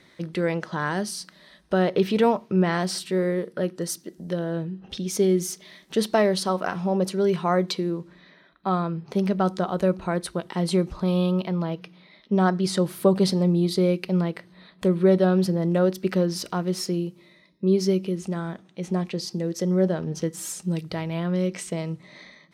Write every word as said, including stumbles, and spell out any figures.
like during class. But if you don't master like the the pieces just by yourself at home, it's really hard to um, think about the other parts as you're playing and like not be so focused on the music and like the rhythms and the notes, because obviously music is not is not just notes and rhythms. It's like dynamics and